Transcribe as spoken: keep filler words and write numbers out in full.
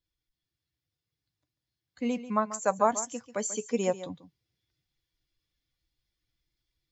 Клип Макса Барских «По секрету».